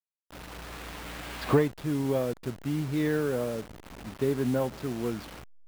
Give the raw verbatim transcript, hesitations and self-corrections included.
It's great to uh, to be here. Uh, David Meltzer was